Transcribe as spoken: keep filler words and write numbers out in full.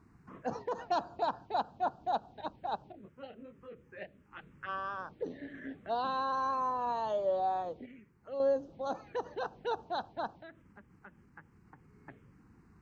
Ai, ai. O espo...